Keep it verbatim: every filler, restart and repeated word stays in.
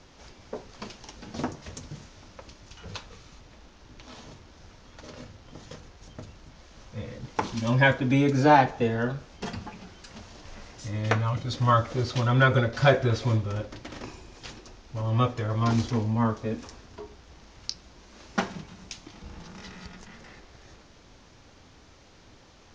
And you don't have to be exact there. And I'll just mark this one. I'm not going to cut this one, but while I'm up there, I might as well mark it.